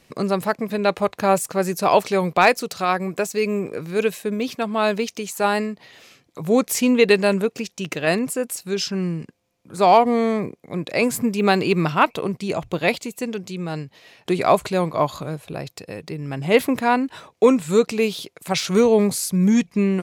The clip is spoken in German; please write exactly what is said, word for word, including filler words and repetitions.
unserem Faktenfinder-Podcast quasi zur Aufklärung beizutragen. Deswegen würde für mich nochmal wichtig sein, wo ziehen wir denn dann wirklich die Grenze zwischen Sorgen und Ängsten, die man eben hat und die auch berechtigt sind und die man durch Aufklärung auch äh, vielleicht, äh, denen man helfen kann, und wirklich Verschwörungsmythen